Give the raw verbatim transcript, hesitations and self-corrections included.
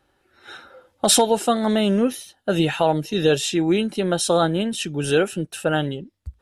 Asaḍuf-a amaynut ad yeḥrem tidersiwin timasɣanin seg uzref n tefranin.